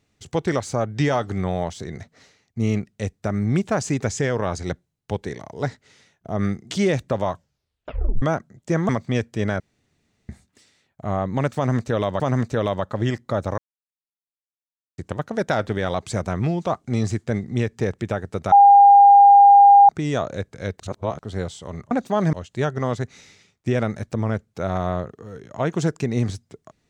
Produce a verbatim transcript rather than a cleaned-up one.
Jos potilas saa diagnoosin, niin että mitä siitä seuraa sille potilaalle? Ähm, kiehtova. Mä tiedän, vanhemmat miettii näitä. Äh, monet vanhemmat, joilla on, vanhemmat, joilla on vaikka vilkkaita, sitten vaikka vetäytyviä lapsia tai muuta, niin sitten miettii, että pitääkö tätä ja että et, se jos on monet vanhemmat olisi diagnoosi. Tiedän, että monet äh, aikuisetkin ihmiset